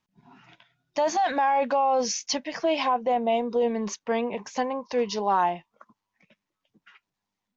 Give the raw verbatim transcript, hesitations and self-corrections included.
Desert marigolds typically have their main bloom in spring, extending through July.